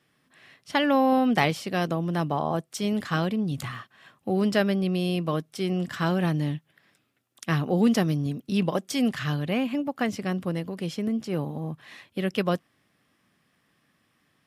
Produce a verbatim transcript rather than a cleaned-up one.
샬롬, 날씨가 너무나 멋진 가을입니다. 오은자매님이 멋진 가을 하늘, 아, 오은자매님, 이 멋진 가을에 행복한 시간 보내고 계시는지요? 이렇게 멋